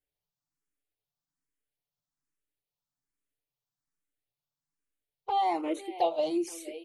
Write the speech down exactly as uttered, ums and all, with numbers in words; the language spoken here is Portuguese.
É, mas que talvez